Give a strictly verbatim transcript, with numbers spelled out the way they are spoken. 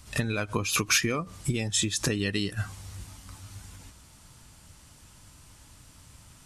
en la construcció i en cistelleria.